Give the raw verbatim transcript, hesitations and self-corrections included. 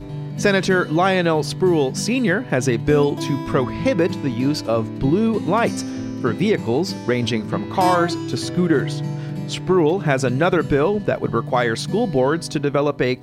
Senator Lionel Spruill Senior has a bill to prohibit the use of blue lights for vehicles ranging from cars to scooters. Spruill has another bill that would require school boards to develop a